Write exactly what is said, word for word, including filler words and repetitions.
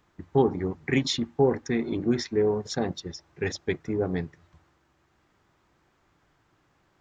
En el podio, Richie Porte y Luis León Sánchez, respectivamente.